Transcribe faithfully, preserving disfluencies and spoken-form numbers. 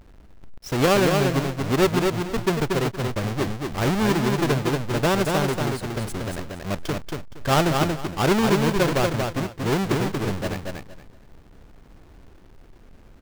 ஐநூறு எந்திரங்களும் பிரதான சாலைகளை சுத்தம் செய்தன மற்றும் காலை அறுநூறு மீட்டர் பாகத்தில்